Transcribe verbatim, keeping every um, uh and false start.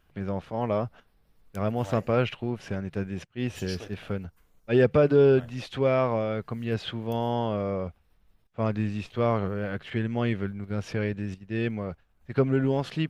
mes enfants là. C'est vraiment Ouais, sympa, je trouve. C'est un état d'esprit, c'est c'est chouette. c'est fun. Il n'y a pas de Ouais. d'histoire euh, comme il y a souvent. euh, Enfin, des histoires. euh, actuellement, ils veulent nous insérer des idées. Moi, c'est comme le loup en slip.